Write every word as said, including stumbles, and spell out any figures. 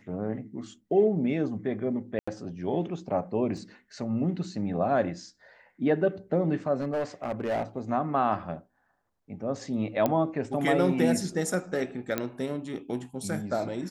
mecânicos, ou mesmo pegando peças de outros tratores que são muito similares e adaptando e fazendo as, abre aspas, na marra. Então, assim, é uma questão Porque mais... Porque não tem assistência técnica, não tem onde, onde consertar, isso. Não é isso?